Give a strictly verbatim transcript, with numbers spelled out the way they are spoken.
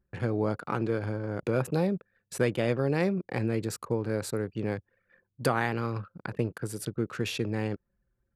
her work under her birth name, so they gave her a name, and they just called her sort of, you know, Diana, I think 'cause it's a good Christian name.